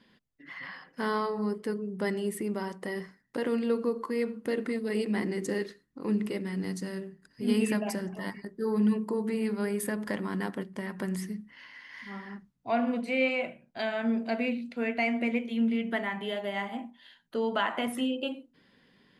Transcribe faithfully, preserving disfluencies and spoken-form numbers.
हाँ वो तो बनी सी बात है। पर उन लोगों के पर भी वही मैनेजर, उनके मैनेजर यही सब चलता है, एग्जैक्टली। तो उनको भी वही सब करवाना पड़ता है अपन से। हाँ, और मुझे अम, अभी थोड़े टाइम पहले टीम लीड बना दिया गया है। तो बात ऐसी है कि